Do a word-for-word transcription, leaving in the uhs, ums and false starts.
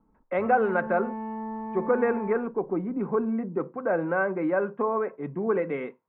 e ngal natal cukalel ngel koko yiɗi hollidde puɗal naange yaltoowe e duule ɗee